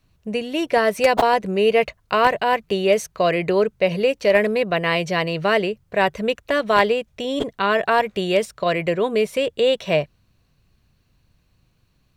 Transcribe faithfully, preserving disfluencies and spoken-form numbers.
Delhi Ghaziabad Meerut are R T S corridor पहले चरण में बनाए जाने वाले प्राथमिकता वाले तीन आर आर टी एस कॉरिडोरों में से एक है।